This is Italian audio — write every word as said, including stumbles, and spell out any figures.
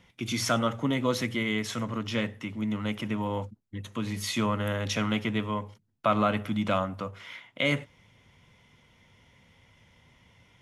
che ci stanno alcune cose che sono progetti, quindi non è che devo fare esposizione, cioè non è che devo parlare più di tanto. E